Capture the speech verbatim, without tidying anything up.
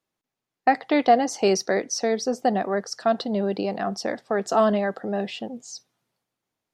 Actor Dennis Haysbert serves as the network's continuity announcer for its on-air promotions.